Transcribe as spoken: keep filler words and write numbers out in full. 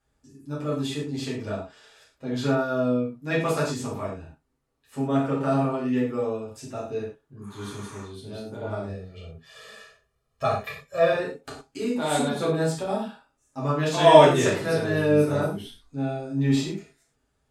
Naprawdę świetnie się gra. Także, no i postaci są fajne. Fumako Taro i jego cytaty. Tak. E, I tak, co mięska? A mam jeszcze o, nie, sekretny newsik.